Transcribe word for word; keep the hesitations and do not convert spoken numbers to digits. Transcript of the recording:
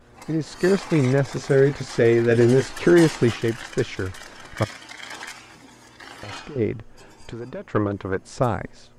It is scarcely necessary to say that in this curiously shaped fissure, a cascade, to the detriment of its size,